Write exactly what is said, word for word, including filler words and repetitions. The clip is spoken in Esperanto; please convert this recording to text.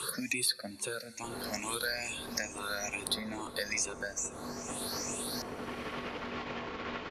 Ludis koncerton honore de la reĝino Elizabeth.